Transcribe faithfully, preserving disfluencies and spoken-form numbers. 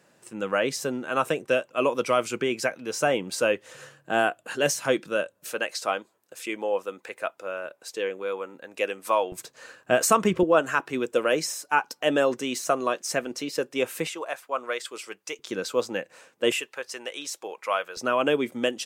in the race, and, and I think that a lot of the drivers will be exactly the same. So uh, let's hope that for next time, a few more of them pick up a steering wheel and, and get involved. Uh, some people weren't happy with the race. At M L D Sunlight seventy said the official F one race was ridiculous, wasn't it? They should put in the eSport drivers. Now, I know we've mentioned